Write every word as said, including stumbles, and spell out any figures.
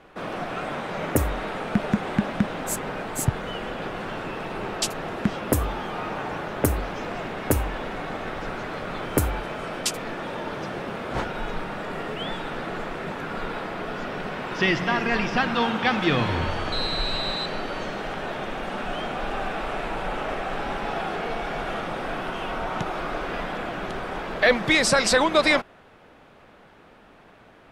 Se está realizando un cambio. Empieza el segundo tiempo.